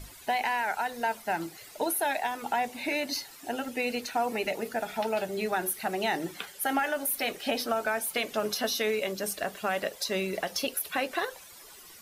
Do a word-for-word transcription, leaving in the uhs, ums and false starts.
They are. I love them. Also, um, I've heard, a little birdie told me that we've got a whole lot of new ones coming in. So my little stamp catalogue I've stamped on tissue and just applied it to a text paper.